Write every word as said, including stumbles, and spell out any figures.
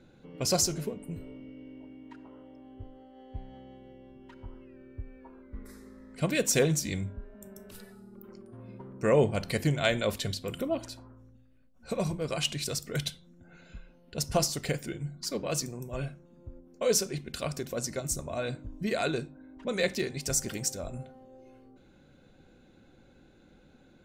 Was hast du gefunden? Komm, wir erzählen es ihm. Bro, hat Catherine einen auf James Bond gemacht? Warum überrascht dich das, Brett? Das passt zu Catherine. So war sie nun mal. Äußerlich betrachtet war sie ganz normal. Wie alle. Man merkt ihr nicht das Geringste an.